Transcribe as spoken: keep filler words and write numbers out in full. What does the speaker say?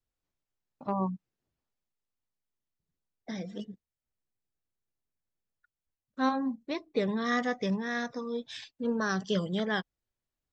Ờ. Tại vì không biết tiếng Nga ra tiếng Nga thôi, nhưng mà kiểu như là